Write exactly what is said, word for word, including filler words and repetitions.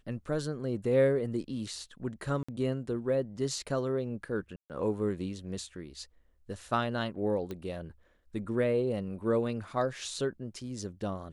and presently there in the east would come again the red discoloring curtain over these mysteries, the finite world again, the gray and growing harsh certainties of dawn.